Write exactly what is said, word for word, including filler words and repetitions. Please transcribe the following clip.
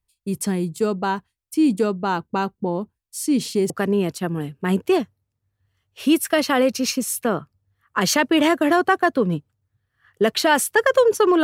ìtàn ìjọba tí ìjọba àpapọ̀ sì ṣe. लोकांनी याच्यामुळे माहितीये, हीच का शाळेची शिस्त? अशा पिढ्या घडवता का तुम्ही? लक्ष असतं का तुमचं मुलं?